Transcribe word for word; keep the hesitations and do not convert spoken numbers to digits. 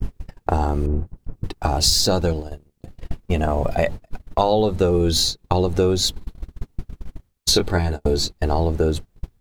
um, uh, Sutherland, you know, I, all of those, all of those Sopranos and all of those